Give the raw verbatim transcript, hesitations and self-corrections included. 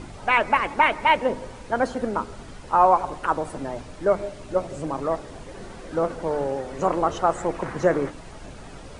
بعد بعد بعد بعد ليه لا ماشي تما ها واحد القادوس هنايا لوح لوح الزمر لوح لوح وجر لاشاس وكب جريد